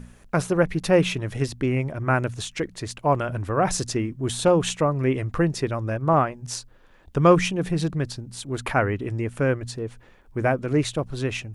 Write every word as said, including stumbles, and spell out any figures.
as the reputation of his being a man of the strictest honour and veracity was so strongly imprinted on their minds, the motion of his admittance was carried in the affirmative without the least opposition,